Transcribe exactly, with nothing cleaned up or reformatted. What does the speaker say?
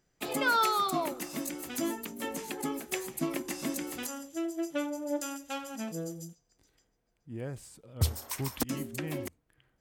No! Yes, uh, good evening.